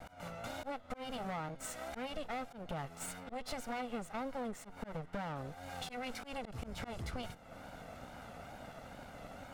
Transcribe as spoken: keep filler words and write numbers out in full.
What Brady wants, Brady often gets, which is why his ongoing support of Brown. She retweeted a contrite tweet